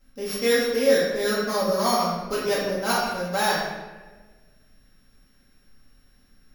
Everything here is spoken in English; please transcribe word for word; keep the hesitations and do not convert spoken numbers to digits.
They scarce dared bear farther on, but yet would not turn back.